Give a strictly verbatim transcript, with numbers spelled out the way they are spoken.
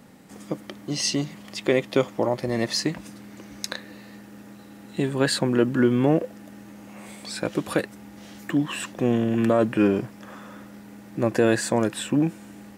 Hop, ici, petit connecteur pour l'antenne N F C. Et vraisemblablement, c'est à peu près tout ce qu'on a de d'intéressant là-dessous.